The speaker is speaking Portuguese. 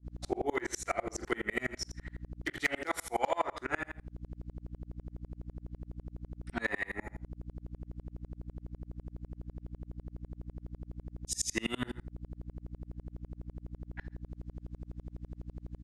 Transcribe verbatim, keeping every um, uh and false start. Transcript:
coisas, sabe, os depoimentos. Tipo, tinha muita foto, né? É. Sim.